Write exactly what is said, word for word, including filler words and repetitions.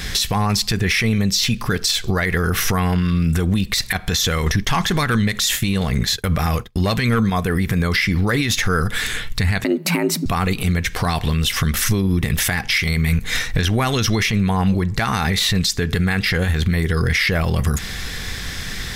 responds to the Shaman Secrets writer from the week's episode, who talks about her mixed feelings about loving her mother, even though she raised her to have intense body image problems from food and fat shaming, as well as wishing mom would die since the dementia has made her a shell of her.